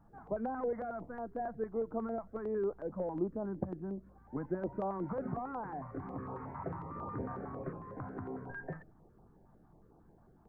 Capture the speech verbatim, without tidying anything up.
But now we got a fantastic group coming up for you called Lieutenant Pigeon with their song Goodbye.